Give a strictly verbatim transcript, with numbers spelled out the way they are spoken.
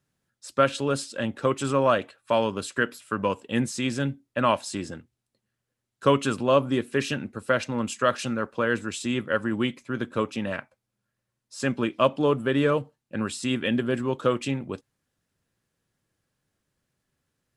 Specialists and coaches alike follow the scripts for both in-season and off-season. Coaches love the efficient and professional instruction their players receive every week through the coaching app. Simply upload video and receive individual coaching with